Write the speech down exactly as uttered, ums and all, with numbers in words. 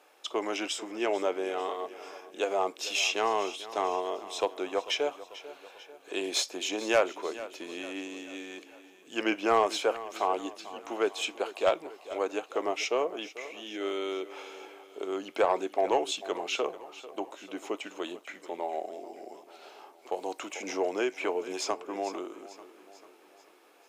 Parce que moi j'ai le souvenir, on avait un, il y avait un petit chien, c'était un, une sorte de Yorkshire, et c'était génial, quoi. Il était, il aimait bien se faire, enfin, il, était, il pouvait être super calme, on va dire comme un chat, et puis euh, euh, hyper indépendant aussi comme un chat. Donc des fois tu le voyais plus pendant pendant toute une journée, puis il revenait simplement le